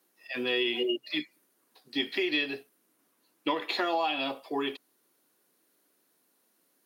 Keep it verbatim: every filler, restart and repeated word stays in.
and they de- defeated North Carolina forty-two.